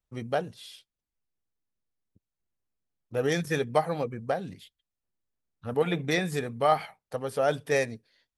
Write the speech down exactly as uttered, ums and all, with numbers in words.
ما بيتبلش. ده بينزل البحر وما بيتبلش. انا بقول لك بينزل البحر. طب سؤال تاني،